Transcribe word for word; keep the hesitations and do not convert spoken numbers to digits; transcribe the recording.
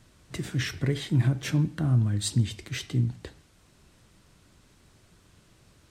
Das Versprechen hat schon damals nicht gestimmt.